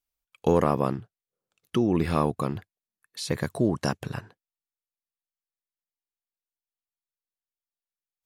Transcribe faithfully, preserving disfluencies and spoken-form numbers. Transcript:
oravan, tuulihaukan sekä kuutäplän.